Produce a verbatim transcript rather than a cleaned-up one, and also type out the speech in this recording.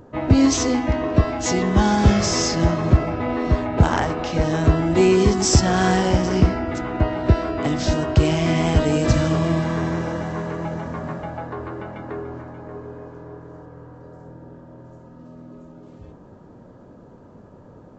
Music to my soul, I can be inside it and forget it all.